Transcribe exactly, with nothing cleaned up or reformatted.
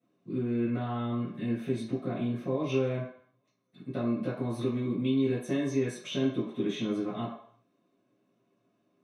na Facebooka info, że tam taką zrobił mini recenzję sprzętu, który się nazywa